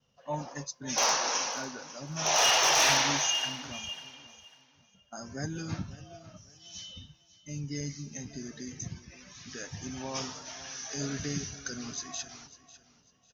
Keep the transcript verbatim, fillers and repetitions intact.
on experience as a learner of English and grammar. I value engaging activities that involve everyday conversation.